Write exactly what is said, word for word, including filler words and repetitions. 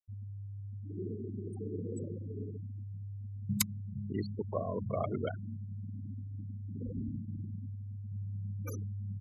Istukaa, olkaa hyvä.